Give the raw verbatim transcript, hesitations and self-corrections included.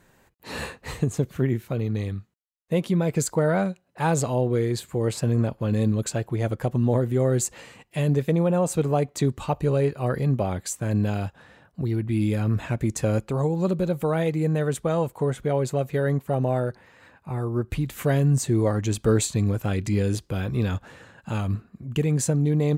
It's a pretty funny name. Thank you, Mike Esquera, as always, for sending that one in. Looks like we have a couple more of yours. And if anyone else would like to populate our inbox, then uh, we would be um, happy to throw a little bit of variety in there as well. Of course, we always love hearing from our our repeat friends who are just bursting with ideas. But, you know, um, getting some new names